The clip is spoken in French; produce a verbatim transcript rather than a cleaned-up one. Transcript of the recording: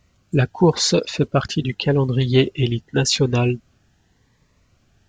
La course fait partie du calendrier élite national.